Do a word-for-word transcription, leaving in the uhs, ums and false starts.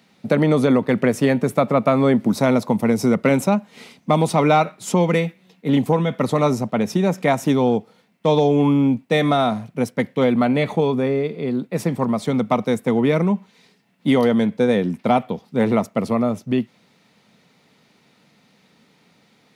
en términos de lo que el presidente está tratando de impulsar en las conferencias de prensa. Vamos a hablar sobre el informe de personas desaparecidas, que ha sido todo un tema respecto del manejo de el, esa información de parte de este gobierno y obviamente del trato de las personas víctimas.